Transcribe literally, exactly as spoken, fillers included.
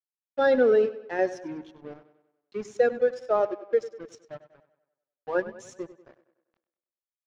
Finally, as usual, December saw the Christmas number, one simple.